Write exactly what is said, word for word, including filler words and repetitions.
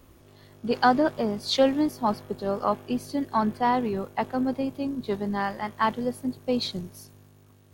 The other is Children's Hospital of Eastern Ontario accommodating juvenile and adolescent patients.